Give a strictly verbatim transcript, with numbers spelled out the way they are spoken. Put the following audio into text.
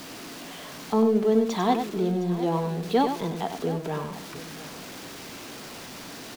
Ong Boon Tat, Lim Leong Geok, and Edwin Brown.